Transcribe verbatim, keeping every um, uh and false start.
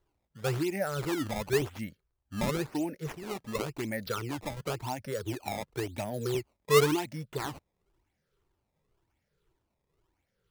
وزیر اعظم بھوپیش جی، مجھے فون اس لیے کیا کہ میں جاننا چاہتا تھا کہ ابھی آپ کے گاؤں میں کورونا کی کیا